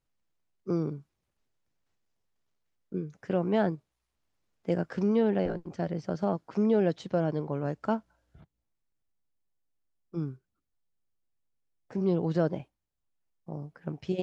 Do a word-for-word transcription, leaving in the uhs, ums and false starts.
음, 음. 그러면 내가 금요일 날 연차를 써서 금요일 날 출발하는 걸로 할까? 음, 금요일 오전에. 어, 그럼